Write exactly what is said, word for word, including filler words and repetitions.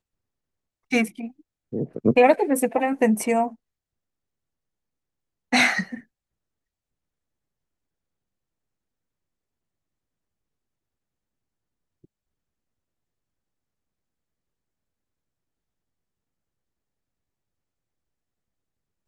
Sí, sí. Claro que presté por atención.